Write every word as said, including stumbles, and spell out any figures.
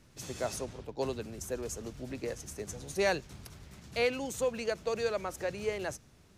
En este caso, protocolos del Ministerio de Salud Pública y Asistencia Social. El uso obligatorio de la mascarilla en las